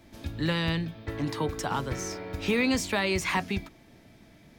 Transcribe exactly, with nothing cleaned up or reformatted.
learn and talk to others. Hearing Australia's happy